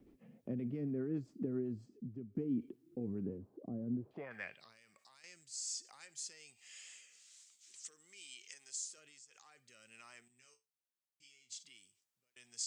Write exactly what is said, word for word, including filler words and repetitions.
And again, there is there is debate over this. I understand that. I am I am I am saying, for me, in the studies that I've done, and I am no P H D, but in the